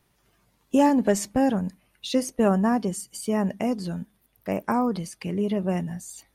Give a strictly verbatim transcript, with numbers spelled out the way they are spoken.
Ian vesperon ŝi spionadis sian edzon kaj aŭdis, ke li revenas.